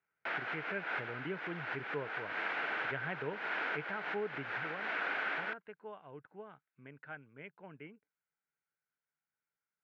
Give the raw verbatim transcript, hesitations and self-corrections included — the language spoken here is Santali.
ᱠᱨᱤᱠᱮᱴᱟᱨ ᱠᱷᱮᱞᱳᱰᱤᱭᱟᱹ ᱠᱚᱧ ᱦᱤᱨᱠᱟᱹ ᱟᱠᱚᱣᱟ ᱡᱟᱦᱟᱸᱭ ᱫᱚ ᱮᱴᱟᱜ ᱠᱚ ᱫᱤᱜᱫᱷᱟᱹᱣᱟᱱ ᱦᱚᱨᱟ ᱛᱮᱠᱚ ᱟᱣᱩᱴ ᱠᱚᱣᱟ ᱢᱮᱱᱠᱷᱟᱱ ᱢᱮᱠᱚᱱᱰᱤᱝ